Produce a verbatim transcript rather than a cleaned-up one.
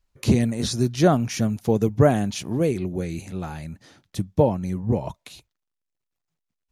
Wrekin is the junction for the branch railway line to Bonnie Rock.